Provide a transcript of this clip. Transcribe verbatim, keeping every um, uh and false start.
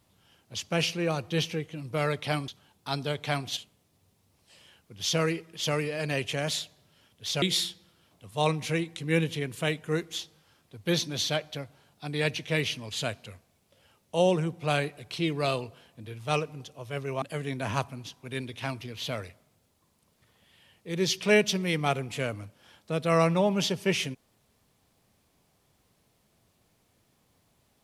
especially our district and borough councils and their council. With the Surrey, Surrey N H S, the Surrey, the voluntary, community and faith groups, the business sector and the educational sector, all who play a key role in the development of everyone, everything that happens within the county of Surrey. It is clear to me, Madam Chairman, that there are enormous efficiencies